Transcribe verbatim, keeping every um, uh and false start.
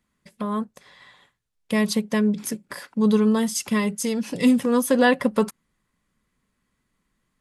falan. Gerçekten bir tık bu durumdan şikayetçiyim. Influencerlar kapat